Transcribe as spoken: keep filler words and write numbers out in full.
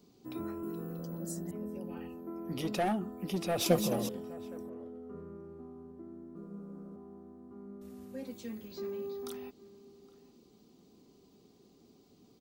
Gita, Gita Sokolova. Where did you and Gita meet?